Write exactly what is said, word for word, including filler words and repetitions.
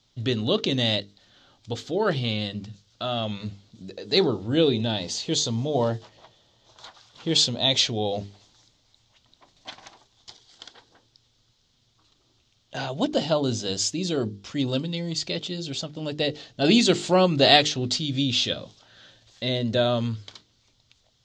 been looking at beforehand, um, they were really nice. Here's some more. Here's some actual... Uh, what the hell is this? These are preliminary sketches or something like that. Now, these are from the actual T V show. And um,